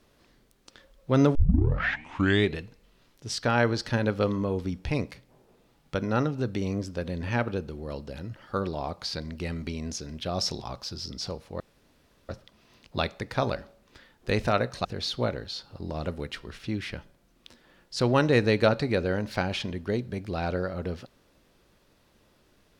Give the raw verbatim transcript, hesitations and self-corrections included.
When the created, the sky was kind of a mauvey pink, but none of the beings that inhabited the world then, Herlocks and Gembines and Josseloxes and so forth, liked the color. They thought it clad their sweaters, a lot of which were fuchsia. So one day they got together and fashioned a great big ladder out of